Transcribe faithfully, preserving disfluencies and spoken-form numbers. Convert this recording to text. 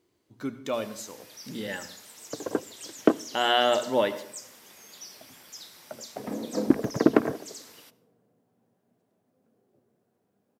Good dinosaur. Yeah. Uh, right.